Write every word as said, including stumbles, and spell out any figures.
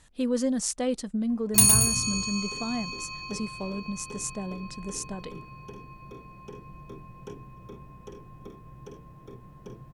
He was in a state of mingled embarrassment and defiance as he followed Mister Stelling to the study.